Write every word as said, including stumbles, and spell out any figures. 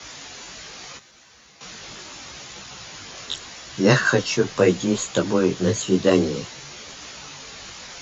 Я хочу пойти с тобой на свидание.